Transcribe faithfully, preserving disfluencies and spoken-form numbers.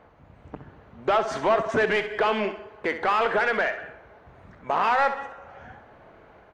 दस वर्ष से भी कम के कालखंड में भारत